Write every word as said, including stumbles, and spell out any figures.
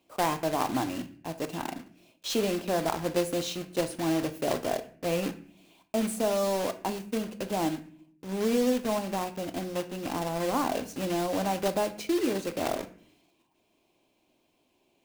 crap about money at the time. She didn't care about her business. She just wanted to feel good, right? And so I think, again, really going back and, and looking at our lives, you know, when I go back two years ago,